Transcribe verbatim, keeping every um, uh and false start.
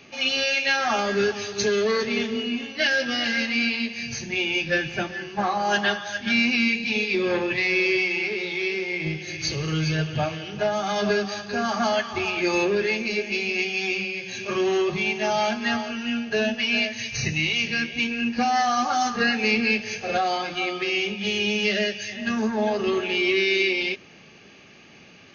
ചൊരിഞ്ഞവനെ സ്നേഹ സമ്മാനം ഈകിയോരേ സ്വർഗ പന്താവ് കാട്ടിയോരേ റൂഹിനാനന്ദമേ സ്നേഹത്തിൻ കാതലേ റാഹിമേകിയ നൂറുളിയേ